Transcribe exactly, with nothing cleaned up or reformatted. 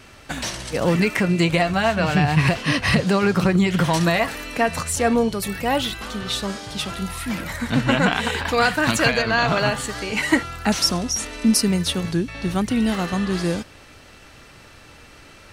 Et on est comme des gamins dans, la, dans le grenier de grand-mère. Quatre siamongs dans une cage qui chantent, qui chantent une fugue. Bon, à partir Incroyable. de là, voilà, c'était... Absence, une semaine sur deux, de vingt et une heures à vingt-deux heures.